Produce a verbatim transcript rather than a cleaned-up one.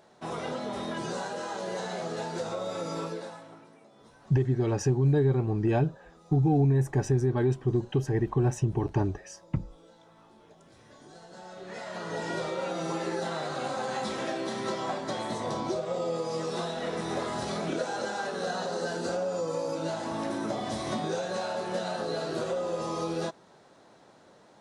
Debido a la Segunda Guerra Mundial, hubo una escasez de varios productos agrícolas importantes.